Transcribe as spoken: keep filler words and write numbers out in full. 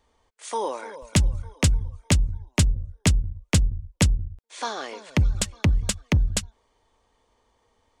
four, five,